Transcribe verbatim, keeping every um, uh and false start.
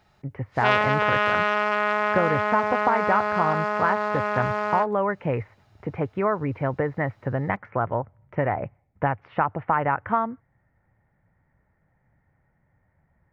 To sell in person. Go to shopify.com slash system, all lowercase, to take your retail business to the next level today. That's shopify dot com